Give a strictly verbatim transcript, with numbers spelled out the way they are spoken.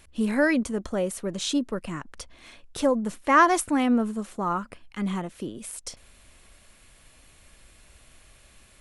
He hurried to the place where the sheep were kept, killed the fattest lamb of the flock, and had a feast.